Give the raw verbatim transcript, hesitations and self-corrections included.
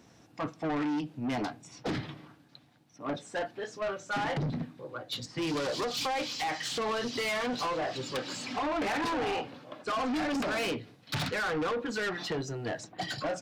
for forty minutes. So let's set this one aside. We'll let you see what it looks like. Excellent, Dan. Oh, that just looks... Oh, actually, it's all human grade. There are no preservatives in this. Let's